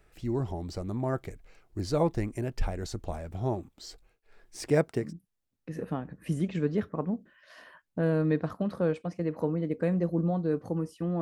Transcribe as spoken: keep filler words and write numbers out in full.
fewer homes on the market, resulting in a tighter supply of homes. Skeptics. Enfin, physique, je veux dire, pardon. Euh, mais par contre, je pense qu'il y a des promos, il y a quand même des roulements de promotion